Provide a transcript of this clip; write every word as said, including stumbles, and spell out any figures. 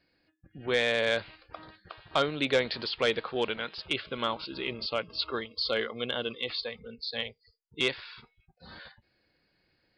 we're only going to display the coordinates if the mouse is inside the screen. So I'm going to add an if statement saying if